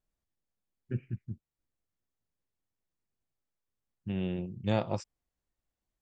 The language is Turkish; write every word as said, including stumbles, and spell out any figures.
Hmm, ya